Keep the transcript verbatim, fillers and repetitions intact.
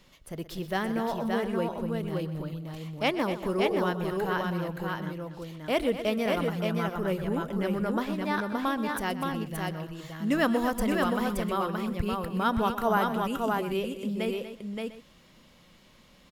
tariki ithano mweri wa ikumi na ĩmwe. Ena ũkũrũ wa mĩaka mĩrongo ĩna. Eliud enyeraga mahenya ma kũraihu na mũno mahenya ma mita ngiri ithano. Niwe mũhotani wa mahenya ma Olympic ma mwaka wa ngiri igĩrĩ na